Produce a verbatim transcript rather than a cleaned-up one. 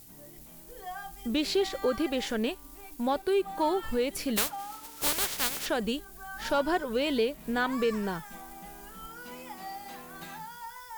বিশেষ অধিবেশনে মতৈক্যও হয়েছিল কোনো সাংসদই সভার ওয়েলে নামবেন না।